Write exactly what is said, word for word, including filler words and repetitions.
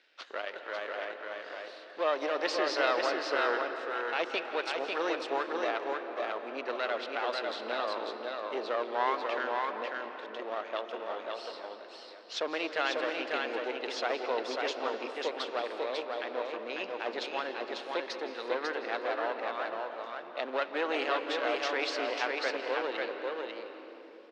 Right, right, right, right, right. Well, you know, this well, is, uh, this one, is for, uh, one for, I think what's I think really what's important really that uh, we need to let our spouses know, know is our long-term commitment to our health and wholeness. So many times, so many I think times in the addictive cycle, we just want to be fixed right away. I know for me, I just wanted to just fixed and delivered and have that all gone. And what really helps uh, Tracy to have credibility